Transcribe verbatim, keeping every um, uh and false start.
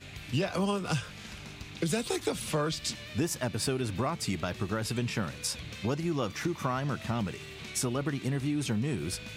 Yeah, well, uh, is that like the first? This episode is brought to you by Progressive Insurance. Whether you love true crime or comedy, celebrity interviews or news,